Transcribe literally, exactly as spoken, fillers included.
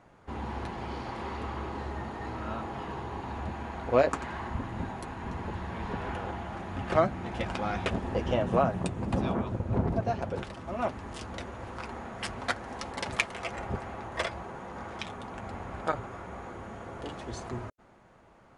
What? Huh? They can't fly. They can't fly. No. How'd that happen? I don't know. Huh. Interesting.